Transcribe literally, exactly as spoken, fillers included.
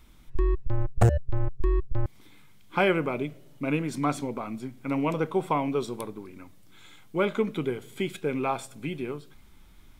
Hi everybody, my name is Massimo Banzi and I'm one of the co-founders of Arduino. Welcome to the fifth and last videos